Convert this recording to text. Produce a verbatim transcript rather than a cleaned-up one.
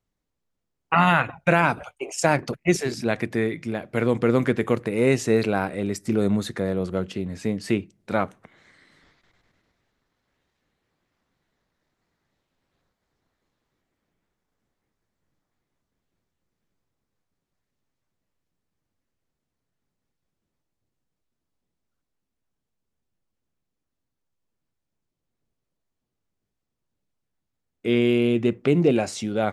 Ah, trap, exacto. Esa es la que te, la- perdón, perdón que te corte. Ese es la, el estilo de música de los gauchines. Sí, sí, trap. Eh, depende de la ciudad.